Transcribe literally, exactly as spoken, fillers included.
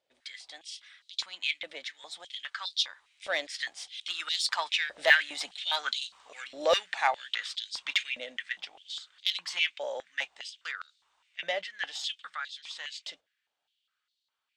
distance between individuals within a culture. For instance, the U S culture values equality or low power distance between individuals. An example will make this clearer. Imagine that a supervisor says to